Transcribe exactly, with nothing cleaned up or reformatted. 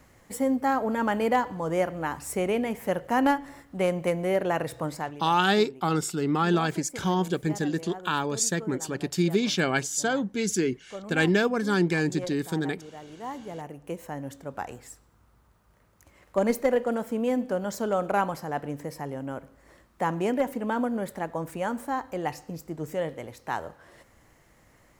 Presenta una manera moderna, serena y cercana de entender la responsabilidad. I, honestly, my life is carved up into little hour segments like a T V show. I'm so busy that I know what I'm going to do for the next... y a la riqueza de nuestro país. Con este reconocimiento no solo honramos a la princesa Leonor, también reafirmamos nuestra confianza en las instituciones del Estado.